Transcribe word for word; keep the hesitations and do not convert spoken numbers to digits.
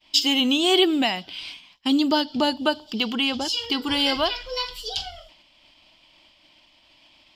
İşlerini yerim ben. Hani bak bak bak, bir de buraya bak, bir de buraya bak.